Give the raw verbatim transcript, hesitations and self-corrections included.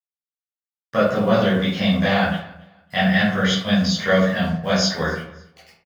But the weather became bad, and adverse winds drove him westward.